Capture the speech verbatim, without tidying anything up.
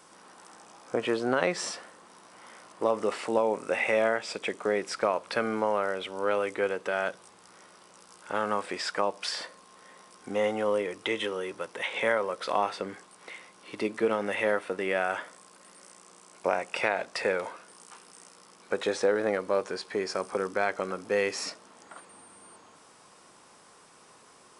which is nice. Love the flow of the hair, such a great sculpt. Tim Miller is really good at that. I don't know if he sculpts manually or digitally, but the hair looks awesome. He did good on the hair for the uh, Black Cat too. But just everything about this piece, I'll put her back on the base.